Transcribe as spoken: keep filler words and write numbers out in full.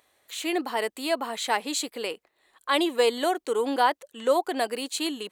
क्षीण भारतीय भाषाही शिकले आणि वेल्लोर तुरुंगात लोकनगरीची लिपी